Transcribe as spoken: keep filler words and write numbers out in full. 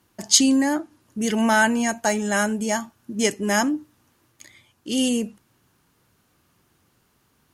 China, Birmania, Tailandia, Vietnam y